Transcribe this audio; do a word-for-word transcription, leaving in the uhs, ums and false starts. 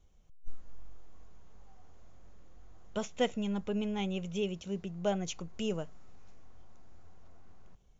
поставь мне напоминание в девять выпить баночку пива